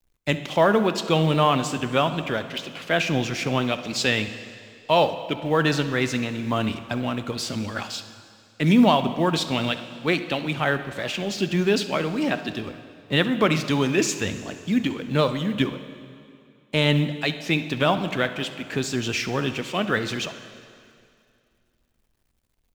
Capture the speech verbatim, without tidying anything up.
And part of what's going on is the development directors, the professionals are showing up and saying, oh, the board isn't raising any money. I want to go somewhere else. And meanwhile, the board is going like, wait, don't we hire professionals to do this? Why do we have to do it? And everybody's doing this thing, like, you do it. No, you do it. And I think development directors, because there's a shortage of fundraisers,